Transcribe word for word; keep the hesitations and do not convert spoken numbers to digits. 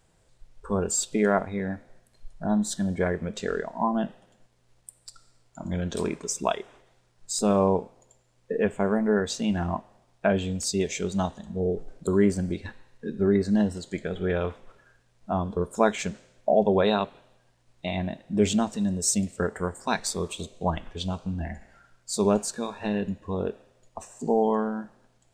put a sphere out here. I'm just going to drag the material on it. I'm going to delete this light. So if I render our scene out, as you can see, it shows nothing. Well, the reason be the reason is is because we have um, the reflection all the way up, and it, there's nothing in the scene for it to reflect, so it's just blank. There's nothing there. So let's go ahead and put a floor